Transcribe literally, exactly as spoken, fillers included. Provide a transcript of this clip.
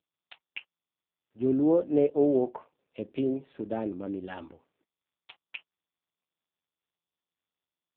Joluo ne owuok e piny Sudan ma milambo.